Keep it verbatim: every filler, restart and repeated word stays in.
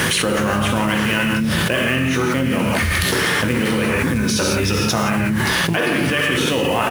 Stretch Armstrong at the end. That man sure can dunk. I think it was like in the seventies at the time. I think he's actually still alive.